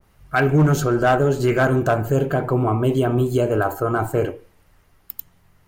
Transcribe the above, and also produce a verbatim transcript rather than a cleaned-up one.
Algunos soldados llegaron tan cerca como a media milla de la zona cero.